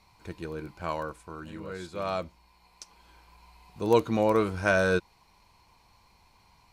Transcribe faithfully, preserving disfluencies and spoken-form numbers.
articulated power for Anyways, U S Uh, the locomotive has